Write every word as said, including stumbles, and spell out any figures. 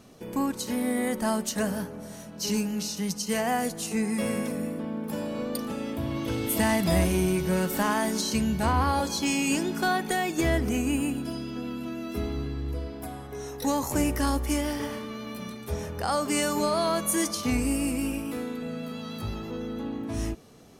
不知道这竟是结局，在每个繁星抛弃银河的夜里，我会告别告别我自己。